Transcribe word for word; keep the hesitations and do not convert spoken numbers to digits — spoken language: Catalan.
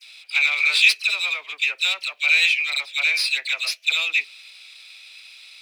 En el registre de la propietat apareix una referència cadastral diferent.